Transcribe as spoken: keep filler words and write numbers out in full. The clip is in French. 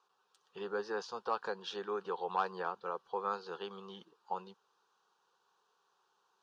Il est basé à Sant'Arcangelo di Romagna, dans la province de Rimini, en Italie.